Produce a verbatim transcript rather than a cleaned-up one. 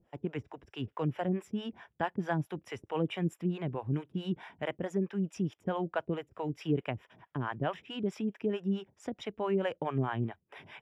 arcibiskupských konferencí, tak zástupci společenství nebo hnutí reprezentujících celou katolickou církev a další desítky lidí se připojili online.